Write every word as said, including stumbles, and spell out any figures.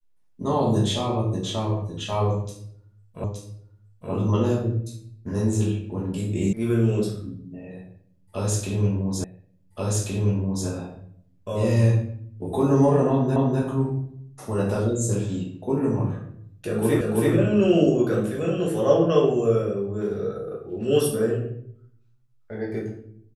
نقعد نتشعبط نتشعبط نتشعبط مم. مم. ولما نهبط ننزل ونجيب ايه؟ جيب الموزة. آه، ايس كريم الموزة. ايس كريم الموزة ده، اه. ياه. وكل مرة نقعد نقعد ناكله ونتغزل فيه كل مرة. كان في كل كان في كل منه كان في منه فراولة و... و... وموز باين، حاجة كده.